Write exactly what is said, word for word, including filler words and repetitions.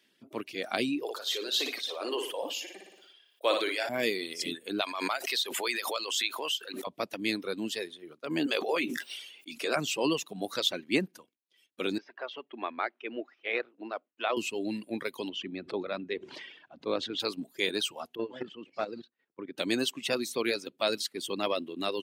Porque hay ocasiones en que se van los dos. Cuando ya eh, sí. la mamá que se fue y dejó a los hijos, el papá también renuncia y dice, yo también me voy. Y quedan solos como hojas al viento. Pero en este caso, tu mamá, qué mujer, un aplauso, un, un reconocimiento grande a todas esas mujeres o a todos esos padres. Porque también he escuchado historias de padres que son abandonados